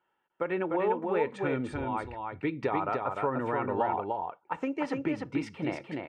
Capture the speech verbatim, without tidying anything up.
But in a, but world, in a world where terms, where terms like, like big data, big data are thrown, are thrown around, around a lot, I think there's I think a big there's a disconnect, disconnect